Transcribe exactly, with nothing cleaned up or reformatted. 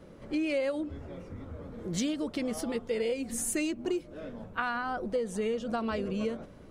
E eu digo que me submeterei sempre ao desejo da maioria